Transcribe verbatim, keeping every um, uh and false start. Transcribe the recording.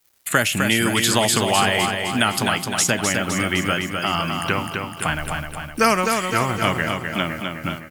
fresh and fresh, new, fresh, which is also why, why not to like, like segue into the movie, but um, don't don't find out. No, no, no, no, no. Okay, okay, no, no, no, no.